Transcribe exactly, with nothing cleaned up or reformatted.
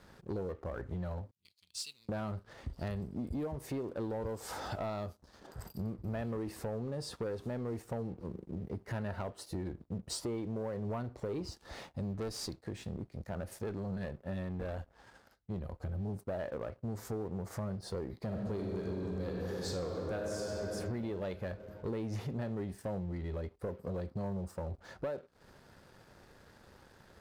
lower part, you know, sitting down, and you don't feel a lot of uh, memory foamness, whereas memory foam, it kind of helps to stay more in one place, and this seat cushion, you can kind of fiddle on it and uh, you know, kind of move back, like move forward, move front, so you kind of play with it a little bit. So that's, it's really like a lazy memory foam, really like proper, like normal foam. But